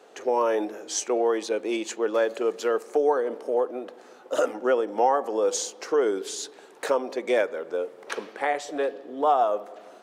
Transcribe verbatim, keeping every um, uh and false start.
intertwined stories of each, we're led to observe four important, um, really marvelous truths come together. The compassionate love